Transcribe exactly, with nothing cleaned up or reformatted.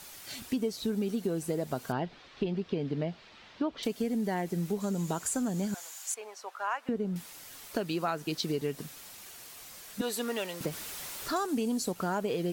Bir de sürmeli gözlere bakar, kendi kendime, yok şekerim derdim, bu hanım baksana ne hanım, senin sokağa göre mi? Tabii vazgeçiverirdim. Gözümün önünde, tam benim sokağa ve eve